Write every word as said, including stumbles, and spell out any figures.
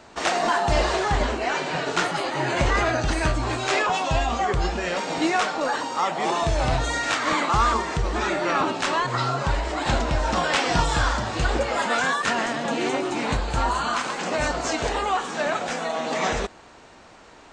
미역국. 아, 미역국. 아, 제가 집 보러 왔어요.